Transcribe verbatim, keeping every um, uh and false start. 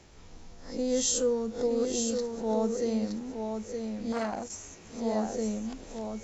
He should do it for them. Yes, for them.